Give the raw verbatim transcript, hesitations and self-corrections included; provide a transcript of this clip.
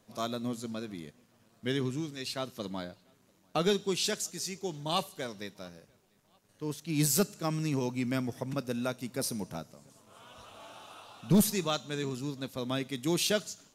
ताला अन्हु से मरवी है, मेरे हुजूर ने इरशाद फरमाया अगर कोई शख्स किसी को माफ़ कर देता है तो उसकी इज्जत कम नहीं होगी, मैं मोहम्मद अल्लाह की कसम उठाता हूँ। दूसरी बात मेरे हुजूर ने फरमाई कि जो शख्स